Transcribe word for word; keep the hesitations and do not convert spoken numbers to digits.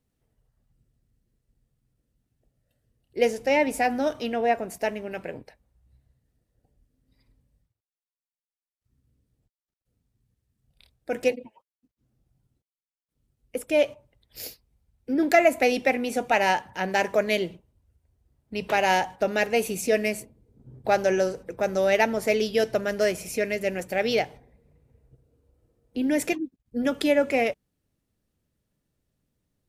Les estoy avisando y no voy a contestar ninguna pregunta. Porque es que nunca les pedí permiso para andar con él, ni para tomar decisiones cuando, los, cuando éramos él y yo tomando decisiones de nuestra vida. Y no es que no quiero que